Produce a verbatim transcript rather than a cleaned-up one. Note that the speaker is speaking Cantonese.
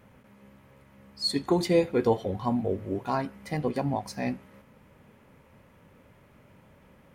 雪糕車去到紅磡蕪湖街，聽到音樂聲